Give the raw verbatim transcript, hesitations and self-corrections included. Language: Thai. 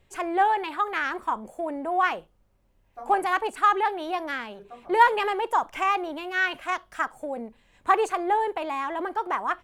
ฉันลื่นในห้องน้ำของคุณด้วยคุณจะรับผิดชอบเรื่องนี้ยังไงเรื่องนี้มันไม่จบแค่นี้ง่ายๆแค่ค่ะคุณเพราะดิฉันลื่นไปแล้วแล้วมันก็แบบว่า